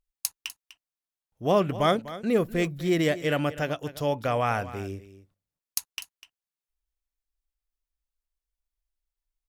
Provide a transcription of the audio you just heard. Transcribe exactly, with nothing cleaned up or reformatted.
World Bank nĩyo bengi ĩrĩa ĩramataga ũtonga wa thĩ.